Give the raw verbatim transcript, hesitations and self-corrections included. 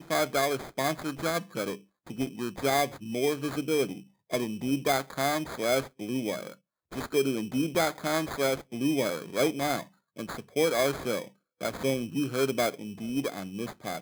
five dollars sponsored job credit to get your jobs more visibility at Indeed.com slash Blue Wire. Just go to Indeed.com slash Blue Wire right now and support our show by saying you heard about Indeed on this podcast.